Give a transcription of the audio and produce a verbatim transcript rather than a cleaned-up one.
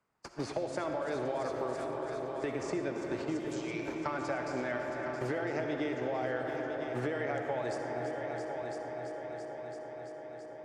This whole soundbar is waterproof. So you can see the, the huge contacts in there. Very heavy gauge wire, very high quality.